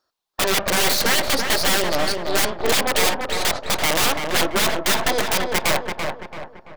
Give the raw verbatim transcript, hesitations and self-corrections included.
En la creació d'aquestes eines hi han col·laborat Softcatalà i el blog Data en Català.